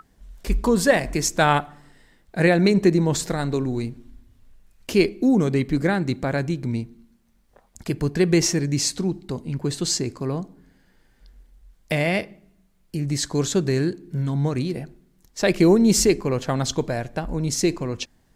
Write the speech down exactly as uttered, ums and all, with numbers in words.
Che cos'è che sta realmente dimostrando lui? Che uno dei più grandi paradigmi che potrebbe essere distrutto in questo secolo è il discorso del non morire. Sai che ogni secolo c'è una scoperta, ogni secolo c'è